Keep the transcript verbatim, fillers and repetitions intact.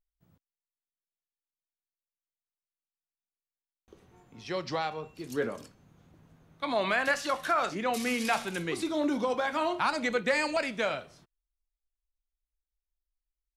He's your driver. Get rid of him. Come on, man. That's your cousin. He don't mean nothing to me. What's he gonna do, go back home? I don't give a damn what he does.